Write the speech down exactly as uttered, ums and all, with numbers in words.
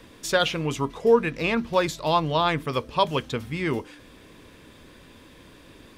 The session was recorded and placed online for the public to view.